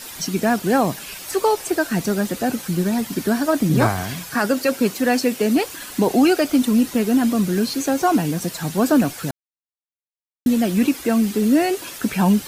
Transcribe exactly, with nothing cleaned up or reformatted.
시기도 하고요. 수거업체가 가져가서 따로 분류를 하기도 하거든요. 네. 가급적 배출하실 때는 뭐 우유 같은 종이팩은 한번 물로 씻어서 말려서 접어서 넣고요. 이나 유리병 등은 그 병